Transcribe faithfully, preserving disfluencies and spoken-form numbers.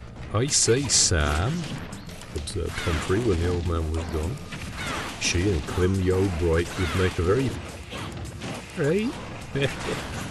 "I say, Sam," observed Humphrey when the old man was gone, "she and Clym Yeobright would make a very... Right?"